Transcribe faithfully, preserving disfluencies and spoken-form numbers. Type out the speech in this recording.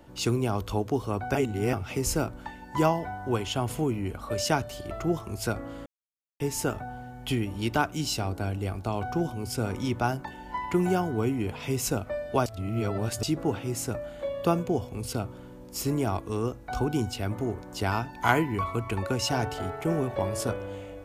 雄鸟头部和背两黑色，腰尾上腹羽和下体朱红色，黑色，具一大一小的两道朱红色翼斑，中央尾羽黑色，外羽也为基部黑色，端部红色。此鸟额头顶前部、颊、耳羽和整个下体均为黄色，